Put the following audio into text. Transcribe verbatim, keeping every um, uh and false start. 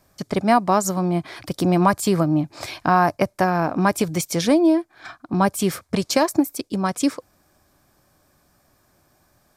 тремя базовыми такими мотивами. Это мотив достижения, мотив причастности и мотив